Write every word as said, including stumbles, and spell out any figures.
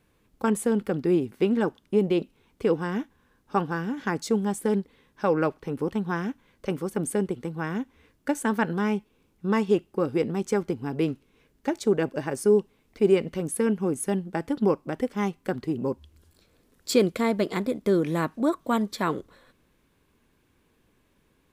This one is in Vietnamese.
Quan Sơn, Cẩm Thủy, Vĩnh Lộc, Yên Định, Thiệu Hóa, Hoàng Hóa, Hà Trung, Nga Sơn, Hậu Lộc, thành phố Thanh Hóa, thành phố Sầm Sơn, tỉnh Thanh Hóa, các xã Vạn Mai, Mai Hịch của huyện Mai Châu, tỉnh Hòa Bình, các chủ đập ở hạ du, thủy điện Thành Sơn, Hồi Xuân, Bá Thước một, Bá Thước hai, Cẩm Thủy một. Triển khai bệnh án điện tử là bước quan trọng